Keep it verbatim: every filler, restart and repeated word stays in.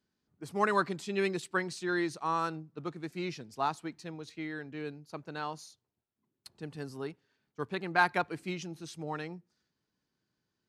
This morning we're continuing the spring series on the book of Ephesians. Last week Tim was here and doing something else, Tim Tinsley. So we're picking back up Ephesians this morning.